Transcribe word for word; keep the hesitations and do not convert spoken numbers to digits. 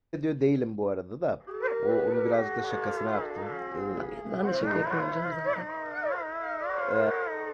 ediyor değilim bu arada da. O, onu birazcık da şakasına yaptım. Ee, ben de şaka yapıyorum canım zaten. E,